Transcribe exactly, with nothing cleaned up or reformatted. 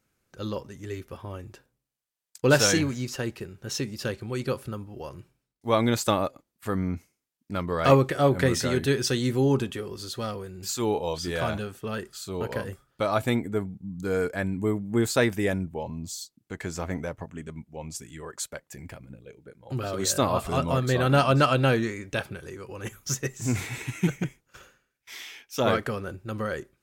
a lot that you leave behind. Well, let's so, see what you've taken. Let's see what you've taken. What you got for number one? Well, I'm going to start from number eight. Oh, okay. okay we'll so go. you're doing. So you've ordered yours as well, in sort of, yeah, kind of like sort okay. of. But I think the the end we'll we'll save the end ones because I think they're probably the ones that you're expecting coming a little bit more. Well, so we yeah. start off with I, the more I mean, I know, I know, I know, definitely what one of yours is. So right, go on then. Number eight.